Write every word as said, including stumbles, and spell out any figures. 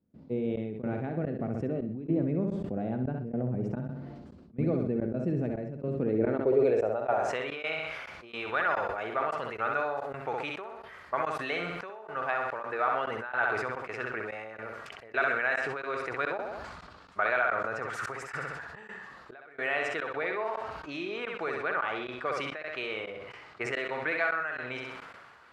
Eh, con acá, con el parcero del Willy, amigos, por ahí anda, míralos, ahí está. Amigos, de verdad se les agradece a todos por el gran apoyo que les han dado a la serie. Y bueno, ahí vamos continuando un poquito. Vamos lento, no sabemos por dónde vamos ni nada la cuestión porque es, el primer, es la primera vez que juego este juego. Valga la redundancia, por supuesto. La primera vez que lo juego. Y pues bueno, hay cositas que, que se le complicaron al inicio.